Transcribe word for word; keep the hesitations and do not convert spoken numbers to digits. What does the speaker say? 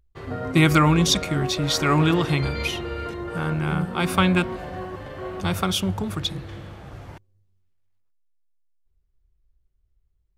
They have their own insecurities, their own little hang-ups, and uh, I find that I find it somewhat comforting.